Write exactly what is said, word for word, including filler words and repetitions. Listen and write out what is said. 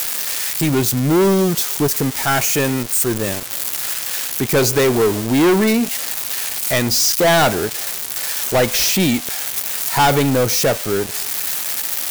He was moved with compassion for them, because they were weary and scattered like sheep having no shepherd.